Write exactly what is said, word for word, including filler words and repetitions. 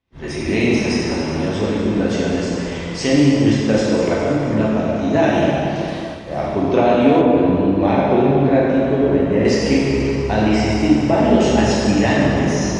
Presidencias y patrimonios o fundaciones sean impuestas por la cúpula partidaria. Al contrario, en un marco democrático, la idea es que al existir varios aspirantes